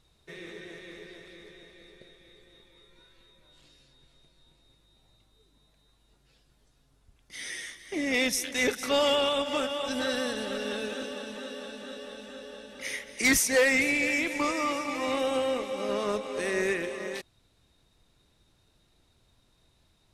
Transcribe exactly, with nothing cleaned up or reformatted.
इस्तिकामत इसे ईमान पे